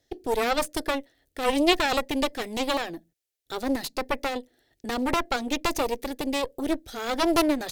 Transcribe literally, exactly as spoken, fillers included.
ഈ പുരാവസ്തുക്കൾ കഴിഞ്ഞ കാലത്തിന്റെ കണ്ണികളാണ്. അവ നഷ്ടപ്പെട്ടാൽ നമ്മുടെ പങ്കിട്ട ചരിത്രത്തിന്റെ ഒരു ഭാഗം തന്നെ നഷ്ടം.